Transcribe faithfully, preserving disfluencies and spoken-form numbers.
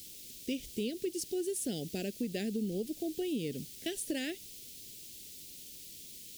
Ter tempo e disposição para cuidar do novo companheiro. Castrar